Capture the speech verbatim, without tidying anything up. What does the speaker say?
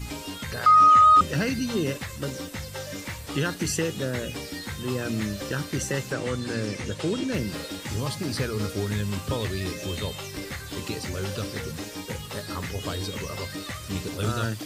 هيدي you have to set the the um you have to set that on the, the phone then. You must need to set it on the phone, and then when probably it goes up, it gets louder, it, it amplifies it or whatever, to make it louder. Aye.